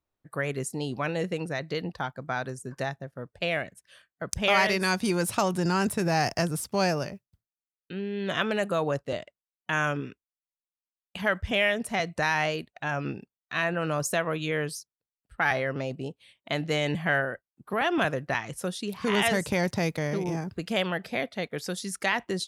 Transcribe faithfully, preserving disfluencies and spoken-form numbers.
greatest need. One of the things I didn't talk about is the death of her parents. Her parents. Oh, I didn't know if he was holding on to that as a spoiler. Mm, I'm going to go with it. Um, her parents had died, um, I don't know, several years prior maybe. And then her grandmother died. So she has. Who was her caretaker. Who yeah. became her caretaker. So she's got this